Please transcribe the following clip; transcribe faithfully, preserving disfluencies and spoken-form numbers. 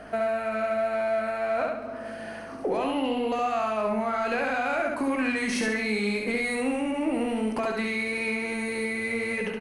والله على كل شيء قدير.